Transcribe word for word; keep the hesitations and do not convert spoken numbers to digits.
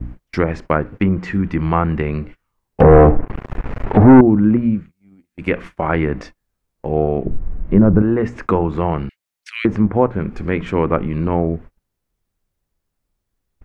stressed by being too demanding, or who will leave you if you get fired, or you know, the list goes on. It's important to make sure that you know